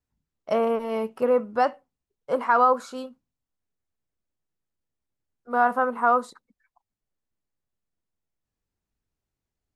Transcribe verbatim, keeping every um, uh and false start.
آه كريبات. الحواوشي. بعرف اعمل حواوشي.